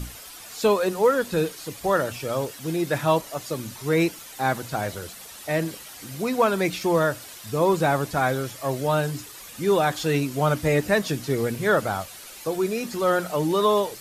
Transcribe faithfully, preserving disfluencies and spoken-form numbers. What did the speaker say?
So in order to support our show, we need the help of some great advertisers. And we want to make sure those advertisers are ones you'll actually want to pay attention to and hear about. But we need to learn a little